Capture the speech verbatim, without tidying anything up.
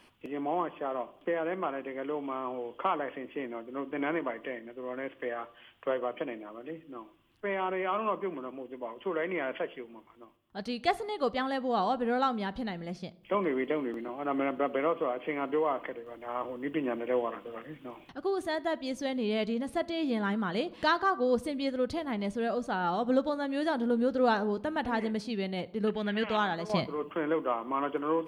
ဒီမောင်းကရှာတော့ spare ထဲမှာလည်းတကယ်လို့မှဟိုခလိုက်ဆင်ချင်းတော့ကျွန်တော်တင်တန်းတွေပိုက်တဲ့နေသူတို့လည်း spare driver ဖြစ်နေတာပါလေနော် spare တွေအားလုံးတော့ပြုတ်မလို့မဟုတ်သေးပါဘူးချို့တိုင်းနေရာဆက်ရှိဦးမှာပါနော်အဒီကက်စနစ်ကိုပြောင်းလဲဖို့ရောဘယ်တော့လောက်များဖြစ်နိုင်မလဲရှင်တုံးနေပြီတုံးနေပြီနော်အဲ့ဒါမှဘယ်တော့ဆိုတာအချိန်ကပြောရခက်တယ်ပါဒါဟိုနိပညာနဲ့တော့ရတာဆိုတော့လေနော်အခုစမ်းသက်ပြေးဆွဲနေတဲ့ဒီနှစ်၁ရင်လိုင်းမှာလေကားကောက်ကိုအဆင်ပြေသလိုထည့်နိုင်တယ်ဆိုတဲ့ဥစ္စာရောဘယ်လိုပုံစံမျိုးကြောင့်ဒီလိုမျိုးတို့ကဟိုသတ်မှတ်ထားခြင်းမရှိဘဲနဲ့ဒီလိုပုံစံမျိုးသွားတာလဲရှင်တို့ train လောက်တာမှတော့ကျွန်တော်တို့